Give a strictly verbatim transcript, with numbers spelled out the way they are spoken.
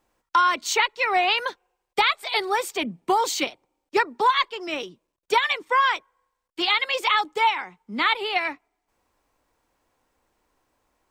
Uh, check your aim? That's enlisted bullshit. You're blocking me. Down in front. The enemy's out there, not here.